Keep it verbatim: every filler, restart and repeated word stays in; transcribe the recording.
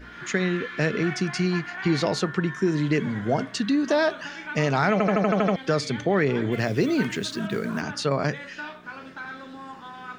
Trained at A T T. He was also pretty clear that he didn't want to do that, and I don't know if Dustin Poirier would have any interest in doing that. So I,